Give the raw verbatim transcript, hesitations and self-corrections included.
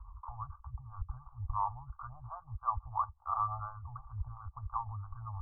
of course, speaking of drinking problems, Grant had himself one. Uh, Lincoln famously called one the gentleman.